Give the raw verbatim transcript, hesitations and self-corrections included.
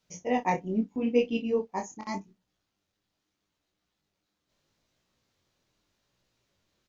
گنگستر قدیمی پول بگیری و پس ندی.